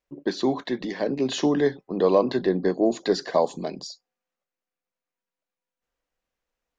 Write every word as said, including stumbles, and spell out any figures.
besuchte die Handelsschule und erlernte den Beruf des Kaufmanns.